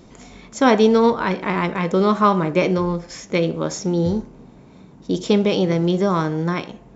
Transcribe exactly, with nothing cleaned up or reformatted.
so I didn't know I I I don't know how my dad knows that it was me he came back in the middle of the night